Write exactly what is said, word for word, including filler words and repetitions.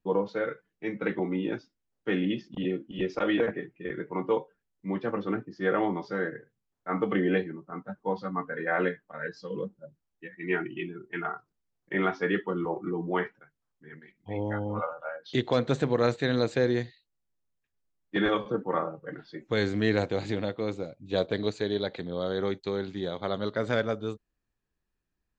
logró ser, entre comillas, feliz y, y esa vida que, que de pronto muchas personas quisiéramos, no sé, tanto privilegio, ¿no? Tantas cosas materiales para él solo, está- y es genial. Y en, el- en la, en la serie pues lo, lo muestra. Me, me, me encantó Oh, la verdad eso. ¿y cuántas temporadas tiene la serie? Tiene dos temporadas apenas, sí. Pues mira, te voy a decir una cosa, ya tengo serie la que me voy a ver hoy todo el día. Ojalá me alcance a ver las dos.